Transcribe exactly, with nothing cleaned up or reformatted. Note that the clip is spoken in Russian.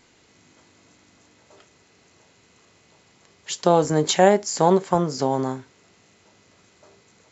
что означает сон фанзона